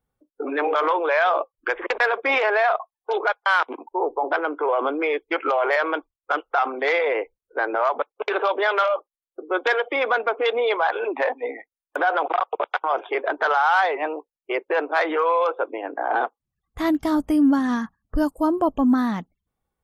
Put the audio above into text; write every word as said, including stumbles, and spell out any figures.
ยังมาลงแล้วก็คือแต่ละปีแล้วผู้กันน้ำผู้ป้องกันน้ำท่วมมันมีจุดหล่อแหลมมันน้ำต่ำเด้นั่นเนาะมันกระทบยังเนาะแต่ละปีมันประเภทนี้มันแท้นี่ด้านของเขาหอดเขตอันตรายยังเขตเตือนภัยอยู่สักเนี่ยนะท่านกล่าวตื้มว่าเพื่อความบ่ประมาท